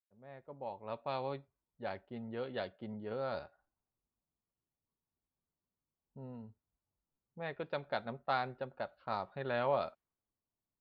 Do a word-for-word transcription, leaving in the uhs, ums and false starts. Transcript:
แต่แม่ก็บอกแล้วป้าว่าอยากกินเยอะอยากกินเยอะอะอืมแม่ก็จำกัดน้ำตาลจำกัดคาร์บให้แล้วอ่ะ